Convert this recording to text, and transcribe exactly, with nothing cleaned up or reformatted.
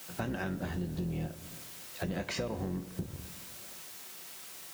أنعم أهل الدنيا، يعني أكثرهم